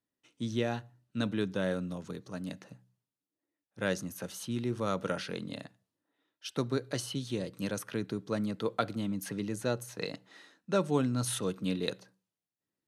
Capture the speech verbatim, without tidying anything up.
Я наблюдаю новые планеты. Разница в силе воображения. Чтобы осиять нераскрытую планету огнями цивилизации, довольно сотни лет.